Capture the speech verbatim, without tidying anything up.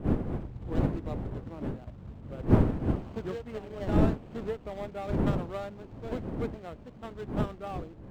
or keep up with the front of that. But to get, to get the one dolly kind of run, with, with, with you know, six hundred pound dollies,